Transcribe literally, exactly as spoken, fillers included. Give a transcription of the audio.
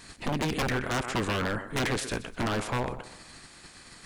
Hindi entered after Werner, interested, and I followed.